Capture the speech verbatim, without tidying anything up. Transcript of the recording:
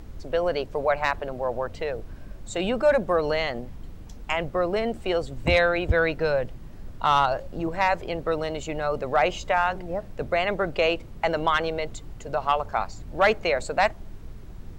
responsibility for what happened in World War Two. So you go to Berlin, and Berlin feels very, very good. Uh, you have in Berlin, as you know, the Reichstag, yep. the Brandenburg Gate, and the monument to the Holocaust, right there. So that